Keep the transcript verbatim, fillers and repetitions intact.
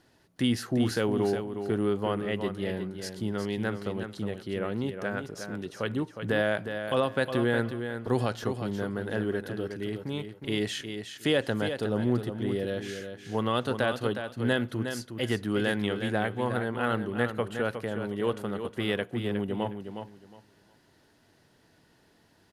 tíz-húsz euró, euró körül van egy-egy ilyen skin, ami nem tudom, hogy kinek ér annyit, tehát ezt mindegy hagyjuk, de, de alapvetően, alapvetően rohadt sok rohadt mindenben sok előre tudott lépni, lépni és, és féltem ettől a multiplayeres vonalat, tehát hogy nem tudsz egyedül lenni a világban, hanem állandó netkapcsolat kell, ugye ott vannak a playerek ugyanúgy a map,